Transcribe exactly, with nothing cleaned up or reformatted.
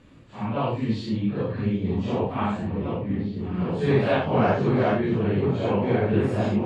肠道菌是一个可以研究发展的领域，所以在后来就越来越多的研究，越来越刺激